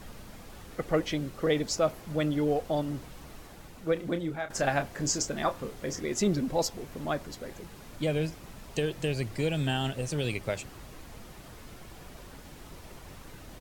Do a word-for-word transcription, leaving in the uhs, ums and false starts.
approaching creative stuff when you're on, when when you have to have consistent output. Basically, it seems impossible from my perspective. Yeah, there's there there's a good amount. That's a really good question.